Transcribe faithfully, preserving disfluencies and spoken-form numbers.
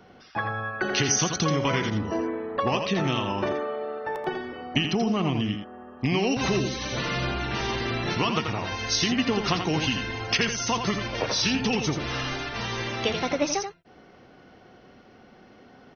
傑作と呼ばれるには訳がある。微糖なのに濃厚。ワンダから新微糖缶コーヒー傑作新登場。傑作でしょ。